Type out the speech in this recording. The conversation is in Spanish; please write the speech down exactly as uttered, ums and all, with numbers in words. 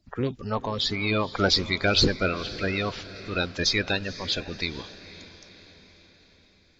El club no consiguió clasificarse para los play-off durante siete años consecutivos.